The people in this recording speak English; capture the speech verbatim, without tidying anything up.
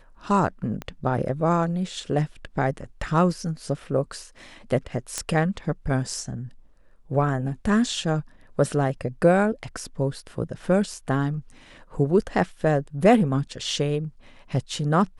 hardened by a varnish left by the thousands of looks that had scanned her person, while Natasha was like a girl exposed for the first time, who would have felt very much ashamed had she not